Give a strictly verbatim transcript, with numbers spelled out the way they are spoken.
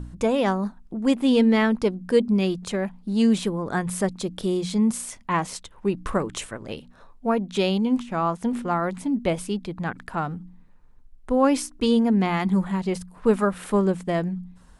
Dale, with the amount of good nature usual on such occasions, asked reproachfully why Jane and Charles and Florence and Bessie did not come. Boyce, being a man who had his quiver full of them,